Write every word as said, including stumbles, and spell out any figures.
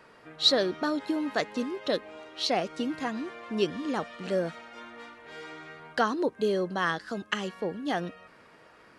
Sự bao dung và chính trực sẽ chiến thắng những lòng lừa. Có một điều mà không ai phủ nhận.